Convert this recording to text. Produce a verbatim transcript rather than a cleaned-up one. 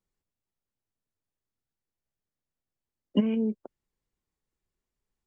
Eita.